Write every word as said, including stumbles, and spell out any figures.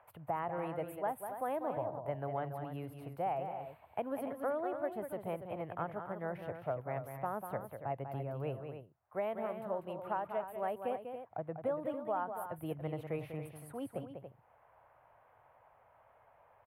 battery that's less flammable than the ones we use today, and was an early participant in an entrepreneurship program sponsored by the D O E. Granholm told me projects like it are the building blocks of the administration's sweeping